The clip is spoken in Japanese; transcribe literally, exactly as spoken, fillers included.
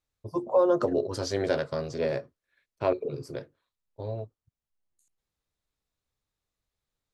そこはなんかもうお写真みたいな感じで食べるんですね。あー